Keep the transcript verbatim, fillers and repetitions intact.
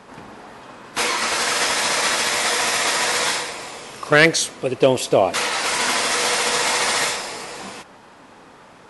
Cranks, but it don't start.